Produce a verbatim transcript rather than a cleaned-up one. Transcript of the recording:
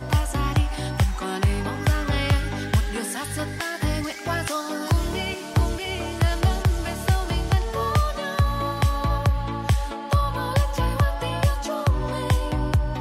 ta ra đi, phần quà này mong ra ngày ấy, một điều xa xưa ta thề nguyện qua rồi. Cùng đi, cùng đi, ngàn năm về sau mình vẫn có nhau. Tô màu lên trái hoa tình yêu chúng mình.